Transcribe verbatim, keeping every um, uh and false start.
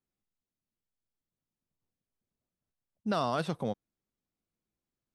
No, eso es como